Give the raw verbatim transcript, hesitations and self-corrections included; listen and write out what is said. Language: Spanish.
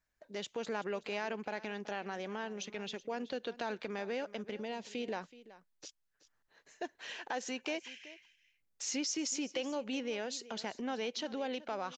después la bloquearon para que no entrara nadie más, no sé qué, no sé cuánto, total, que me veo en primera fila. Así que, sí, sí, sí, tengo vídeos, o sea, no, de hecho Dua Lipa bajó.